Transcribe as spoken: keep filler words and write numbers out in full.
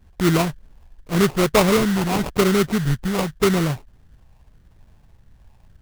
तिला आणि स्वतःला निराश करण्याची भीती वाटते मला.